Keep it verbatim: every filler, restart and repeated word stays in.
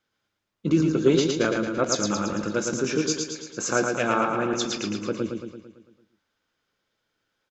In diesem Bericht werden nationale Interessen geschützt, weshalb er meine Zustimmung verdient.